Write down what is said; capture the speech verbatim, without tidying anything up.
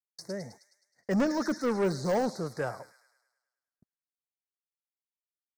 thing. And then look at the result of doubt.